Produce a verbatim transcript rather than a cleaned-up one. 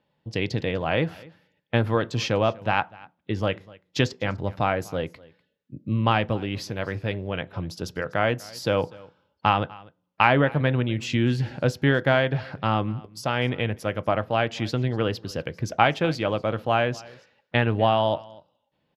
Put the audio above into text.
day-to-day life, and for it to show up, that is like just amplifies like my beliefs and everything when it comes to spirit guides. So um, I recommend when you choose a spirit guide um, sign and it's like a butterfly, choose something really specific, because I chose yellow butterflies, and while